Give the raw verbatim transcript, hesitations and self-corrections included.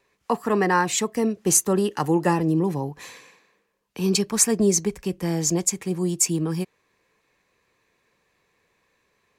ochromená šokem, pistolí a vulgární mluvou. Jenže poslední zbytky té znecitlivující mlhy